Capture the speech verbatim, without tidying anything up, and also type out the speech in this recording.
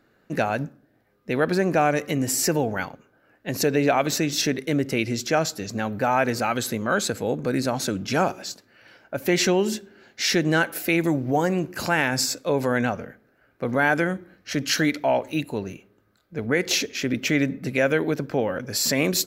God. They represent God in the civil realm. And so they obviously should imitate his justice. Now, God is obviously merciful, but he's also just. Officials should not favor one class over another, but rather should treat all equally. The rich should be treated together with the poor. The same